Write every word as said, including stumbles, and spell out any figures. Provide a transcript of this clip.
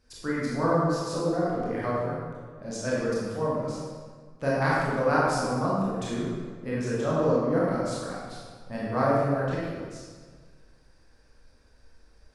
Spread's worms so rapidly, however, as Edwards informed us, that after the lapse of a month or two, it is a jumble of yucca scraps and writhing articulates.